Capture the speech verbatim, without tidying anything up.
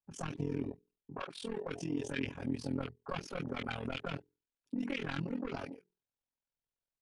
साथीहरू वर्षौँपछि यसरी हामीसँग कसरत गर्न आउँदा त निकै राम्रो पो लाग्यो।